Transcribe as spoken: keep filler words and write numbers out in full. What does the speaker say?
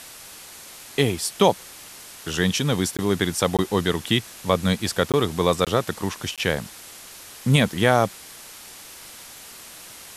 «Эй, стоп!» Женщина выставила перед собой обе руки, в одной из которых была зажата кружка с чаем. «Нет, я...»